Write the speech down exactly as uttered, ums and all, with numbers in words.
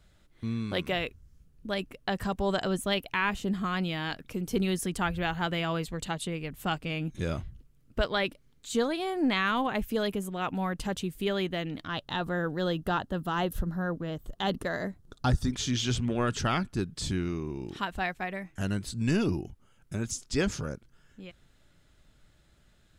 Mm. Like a like a couple that was like Ash and Hanya continuously talked about how they always were touching and fucking. Yeah. But like Jillian now I feel like is a lot more touchy-feely than I ever really got the vibe from her with Edgar. I think she's just more attracted to hot firefighter. And it's new and it's different. Yeah.